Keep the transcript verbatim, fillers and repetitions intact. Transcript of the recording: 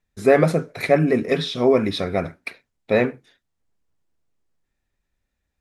ازاي مثلا تخلي القرش هو اللي يشغلك، فاهم؟